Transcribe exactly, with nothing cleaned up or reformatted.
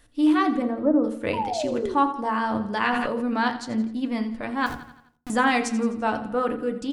He had been a little afraid that she would talk loud, laugh overmuch, and even, perhaps, desire to move about the boat a good deal.